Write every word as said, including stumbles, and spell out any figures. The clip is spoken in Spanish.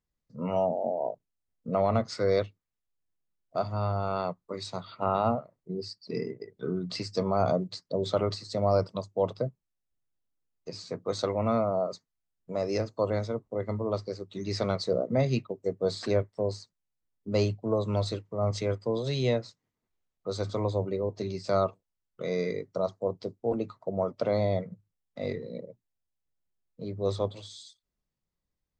no, no van a acceder a, pues, ajá, este, el sistema, a usar el sistema de transporte. Este, pues algunas medidas podrían ser, por ejemplo, las que se utilizan en Ciudad de México, que pues ciertos vehículos no circulan ciertos días, pues esto los obliga a utilizar eh, transporte público como el tren, eh, y pues otros.